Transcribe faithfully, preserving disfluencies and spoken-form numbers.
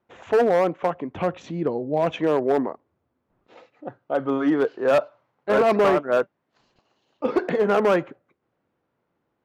full-on fucking tuxedo watching our warm-up. I believe it, yeah. And That's I'm Conrad. like, and I'm like,